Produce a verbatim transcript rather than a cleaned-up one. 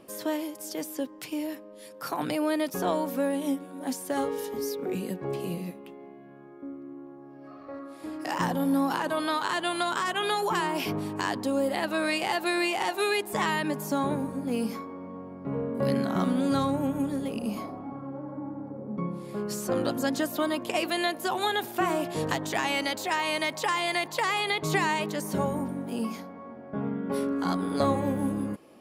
Sweats disappear. Call me when it's over and myself has reappeared. I don't know, I don't know, I don't know, I don't know why I do it every, every, every time. It's only when I'm lonely. Sometimes I just wanna cave and I don't wanna fight. I try and I try and I try and I try and I try. Just hold me, I'm lonely.